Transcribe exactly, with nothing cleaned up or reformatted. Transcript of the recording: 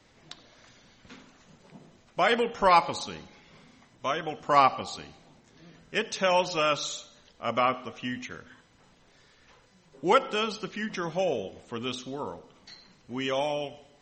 Bible prophecy. Bible prophecy. It tells us about the future. What does the future hold for this world? We all